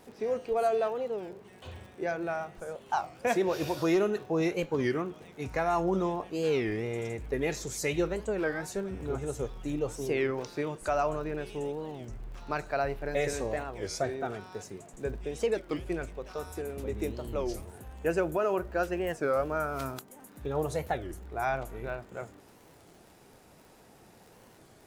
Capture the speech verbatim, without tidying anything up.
Sí, porque igual habla bonito y habla feo. Ah. Sí, y pudieron, pudieron, pudieron eh, cada uno eh, eh, tener sus sellos dentro de la canción, me imagino su estilo, su... Sí, sí, cada uno tiene su... marca la diferencia eso, del tema. Exactamente, sí. sí. Desde el principio hasta el final, pues todos tienen un distinto flow. Y eso es bueno porque hace que se vea más... Que uno se destaque. Claro, sí. claro, claro.